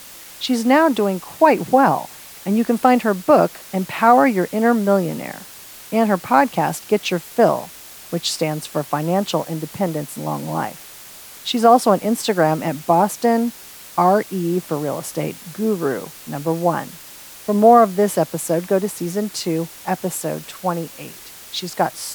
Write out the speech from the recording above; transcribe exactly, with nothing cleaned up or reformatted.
She's now doing quite well, and you can find her book, Empower Your Inner Millionaire, and her podcast, Get Your Fill, which stands for Financial Independence and Long Life. She's also on Instagram at Boston R E for Real Estate Guru number one. For more of this episode, go to season two, episode twenty-eight. She's got